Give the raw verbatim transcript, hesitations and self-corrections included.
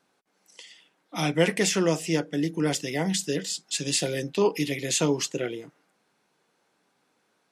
Al ver que solo hacía películas de gángsters, se desalentó y regresó a Australia.